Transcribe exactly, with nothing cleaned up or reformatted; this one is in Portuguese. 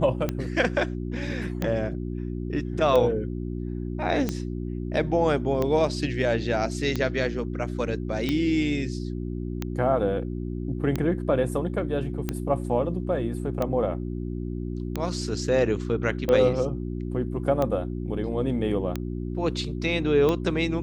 É. Então, é. Mas é bom, é bom. Eu gosto de viajar. Você já viajou pra fora do país? Cara, por incrível que pareça, a única viagem que eu fiz pra fora do país foi pra morar. Nossa, sério? Foi pra que país? Uhum. Foi pro Canadá. Morei um ano e meio lá. Pô, te entendo. Eu também não,